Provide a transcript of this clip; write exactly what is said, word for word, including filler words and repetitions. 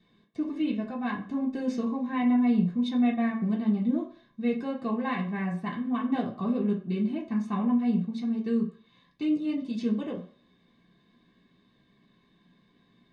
Thưa quý vị và các bạn, thông tư số không hai năm hai nghìn không trăm hai mươi ba của Ngân hàng Nhà nước về cơ cấu lại và giãn hoãn nợ có hiệu lực đến hết tháng sáu năm hai nghìn không trăm hai mươi tư. Tuy nhiên, thị trường bất động